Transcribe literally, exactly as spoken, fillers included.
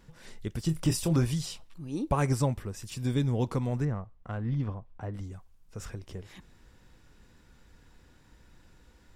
Et petite question de vie. Oui. Par exemple, si tu devais nous recommander un, un livre à lire, ça serait lequel ?